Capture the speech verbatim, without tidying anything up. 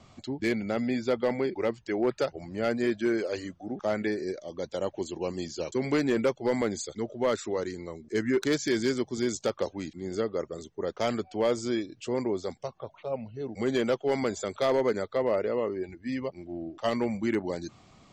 then n'amiza gamwe gravity water omumyanya ejo ahiguru kandi agatarakozerwa amiza so mbwe nyenda kubamanyisa no kubashwaringa ngo ebyo cases ezo kuzezi zitakahwi ninzagaruka nzukura kandi tuwaze chondoza mpaka kwa muheru mwe nyenda kubamanyisa nk'aba abanyakabari aba bintu biba ngo kandi ombwire bwanje